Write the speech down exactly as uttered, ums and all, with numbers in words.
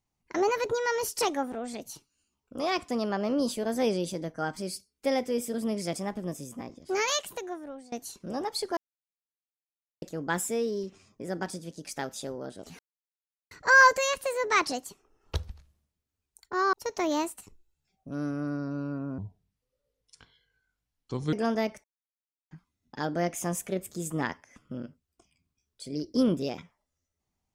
A my nawet nie mamy z czego wróżyć. No jak to nie mamy? Misiu, rozejrzyj się dookoła, przecież tyle tu jest różnych rzeczy, na pewno coś znajdziesz. No ale jak z tego wróżyć? No na przykład kiełbasy i zobaczyć, w jaki kształt się ułożą. O, to ja chcę zobaczyć. O, co to jest? Hmm. To wy... wygląda jak... albo jak sanskrycki znak. Hmm. Czyli Indie.